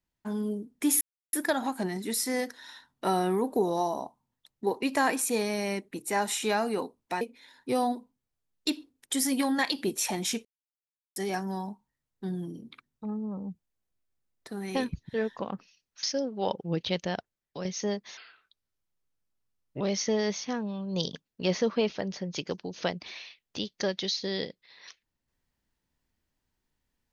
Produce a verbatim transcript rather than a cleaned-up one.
嗯，第四个的话，可能就是，呃，如果我遇到一些比较需要有办用一，就是用那一笔钱去这样哦，嗯，嗯，那对，如果是我，我觉得我也是，我也是像你，也是会分成几个部分。第一个就是